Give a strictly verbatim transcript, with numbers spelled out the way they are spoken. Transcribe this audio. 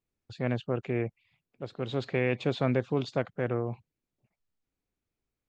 opciones porque los cursos que he hecho son de full stack, pero